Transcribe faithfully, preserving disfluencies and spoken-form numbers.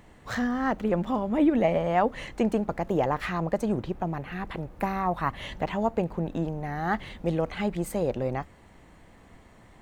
ค่ะเตรียมพร้อมไว้อยู่แล้วจริงๆปกติราคามันก็จะอยู่ที่ประมาณ ห้าพันเก้าร้อย ค่ะแต่ถ้าว่าเป็นคุณอิงนะเบนลดให้พิเศษเลยนะ